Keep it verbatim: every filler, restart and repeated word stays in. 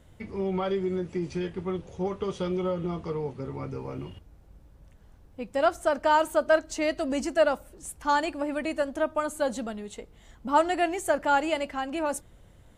મારી વિનંતી છે કે પણ ખોટો સંગ્રહ ન કરવો ઘરમાં દવાનો। એક તરફ સરકાર સતર્ક છે તો બીજી તરફ સ્થાનિક વહીવટી તંત્ર પણ સજ્જ બન્યું છે। ભાવનગરની સરકારી અને ખાનગી હોસ્પિટલ